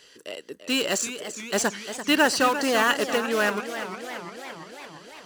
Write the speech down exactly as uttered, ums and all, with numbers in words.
Det, altså, altså, det der er sjovt, det er, at den jo er